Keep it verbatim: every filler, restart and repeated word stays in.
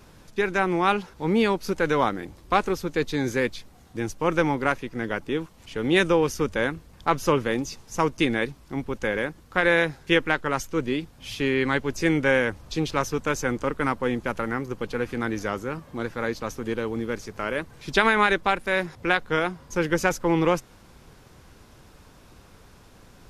Pierde anual o mie opt sute de oameni, patru sute cincizeci din spor demografic negativ și o mie două sute absolvenți sau tineri în putere, care fie pleacă la studii și mai puțin de cinci la sută se întorc înapoi în Piatra Neamț după ce le finalizează, mă refer aici la studiile universitare, și cea mai mare parte pleacă să-și găsească un rost